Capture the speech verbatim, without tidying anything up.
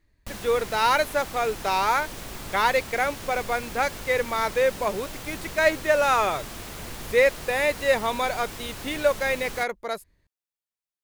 जोरदार सफलता कार्यक्रम प्रबंधक केर मादे बहुत किछु कहि देलक से तेँ जे हमर अतिथि लोकनि एकर प्रशंसा